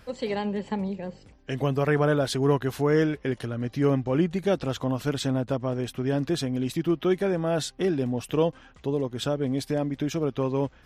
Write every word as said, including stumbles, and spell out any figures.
Dos y grandes amigas. En cuanto a Rey Varela, aseguró que fue él el que la metió en política tras conocerse en la etapa de estudiantes en el instituto y que además él demostró todo lo que sabe en este ámbito y sobre todo